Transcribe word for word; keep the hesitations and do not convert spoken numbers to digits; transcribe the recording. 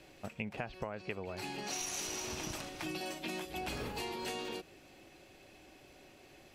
in cash prize giveaway.